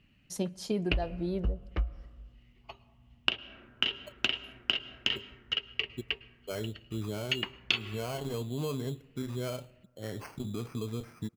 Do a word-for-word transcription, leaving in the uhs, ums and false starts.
sentido da vida. Tu já, já em algum momento tu já é, estudou filosofia?